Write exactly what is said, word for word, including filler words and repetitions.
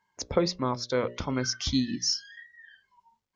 Its postmaster Thomas Keyes.